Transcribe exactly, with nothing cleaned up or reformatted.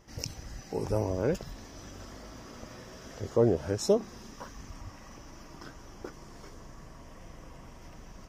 O dai, che cogno è questo?